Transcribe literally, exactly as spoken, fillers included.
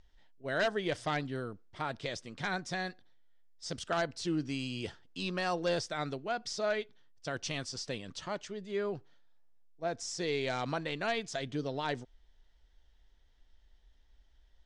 wherever you find your podcasting content. Subscribe to the email list on the website. It's our chance to stay in touch with you. Let's see, uh, Monday nights, I do the live